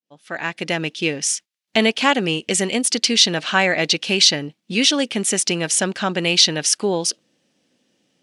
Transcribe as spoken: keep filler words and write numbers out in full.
for academic use. An academy is an institution of higher education, usually consisting of some combination of schools